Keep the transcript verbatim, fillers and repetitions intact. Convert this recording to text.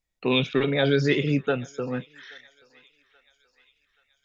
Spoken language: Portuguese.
Pelo menos para mim às vezes é irritante também.